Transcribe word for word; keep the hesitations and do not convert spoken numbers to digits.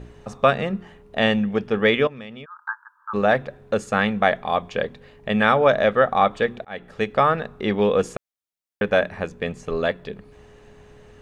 button, and with the radial menu, I can select assign by object. And now whatever object I click on, it will assign that has been selected.